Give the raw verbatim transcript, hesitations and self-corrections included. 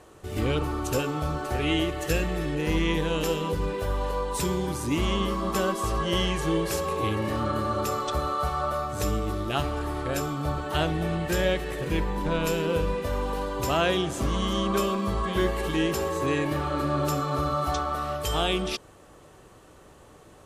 Hirten treten näher, zu sehen das Jesuskind. Sie lachen an der Krippe, weil sie nun glücklich sind. Ein